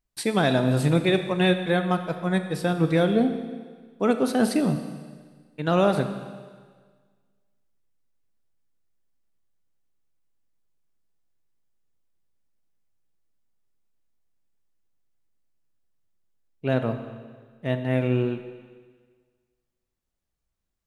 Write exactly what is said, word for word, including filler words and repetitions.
encima de la mesa. Si no quieres poner, crear más cajones que sean looteables, pone cosas encima. Y no lo hace. Claro. En el,